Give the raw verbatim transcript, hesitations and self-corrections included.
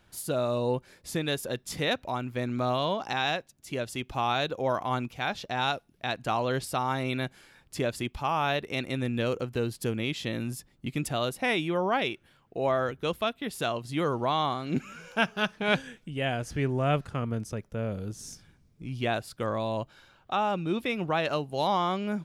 So send us a tip on Venmo at T F C Pod or on Cash App at dollar sign T F C Pod. And in the note of those donations, you can tell us, hey, you were right. Or go fuck yourselves. You were wrong. Yes, we love comments like those. Yes, girl. Uh, moving right along,